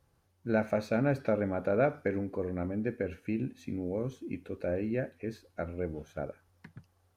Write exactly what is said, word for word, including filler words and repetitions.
La façana està rematada per un coronament de perfil sinuós i tota ella és arrebossada.